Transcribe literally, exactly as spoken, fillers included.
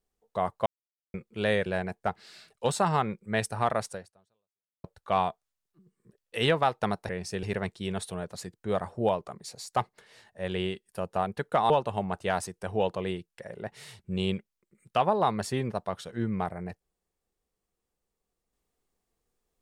leirleen, että osahan meistä harrastajista on sellaisia, jotka ei ole välttämättä hirveän kiinnostuneita siitä pyörähuoltamisesta, eli tota, tykkää huoltohommat jää sitten huoltoliikkeille, niin tavallaan mä siinä tapauksessa ymmärrän, että